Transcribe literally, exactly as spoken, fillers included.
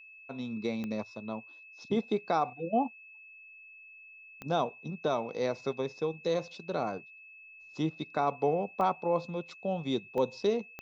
ninguém nessa, não. Se ficar bom, não. Então, essa vai ser um test drive. Se ficar bom, para a próxima eu te convido. Pode ser?